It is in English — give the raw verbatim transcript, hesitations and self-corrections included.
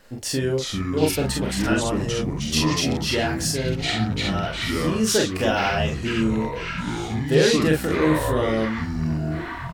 Too. We won't spend too much time on him. Chi-Chi Jackson. Uh, he's a guy who, very differently from